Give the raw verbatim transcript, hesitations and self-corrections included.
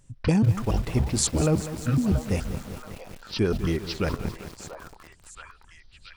Don't want him to swallow anything, Sylvie explained.